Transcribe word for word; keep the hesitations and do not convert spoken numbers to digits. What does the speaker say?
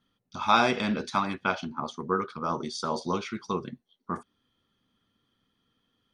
The high-end Italian fashion house Roberto Cavalli sells luxury clothing.